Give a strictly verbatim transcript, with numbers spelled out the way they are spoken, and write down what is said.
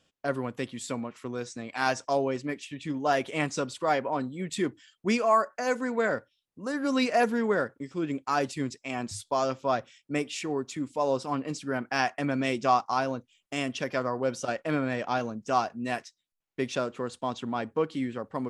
Everyone, thank you so much for listening. As always, make sure to like and subscribe on YouTube. We are everywhere, literally everywhere, including iTunes and Spotify. Make sure to follow us on Instagram at M M A dot island and check out our website, M M A island dot net. Big shout out to our sponsor, MyBookie. Use our promo